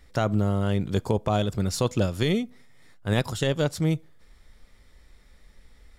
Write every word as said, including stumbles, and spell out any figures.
טאב ניין וקו-פיילוט מנסות להביא, אני רק חושב לעצמי,